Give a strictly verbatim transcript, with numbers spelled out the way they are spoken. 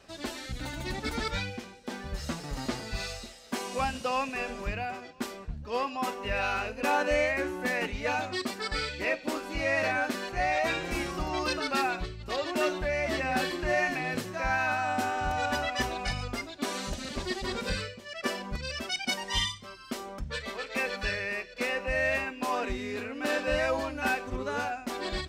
Cuando me muera, ¿cómo te agradecería que pusieras en mi tumba dos botellas de mezcal? Porque sé que de morirme de una cruda